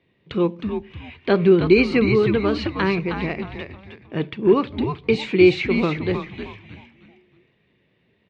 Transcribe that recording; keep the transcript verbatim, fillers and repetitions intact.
trok, dat door deze woorden was aangeduid. Het woord is vlees geworden.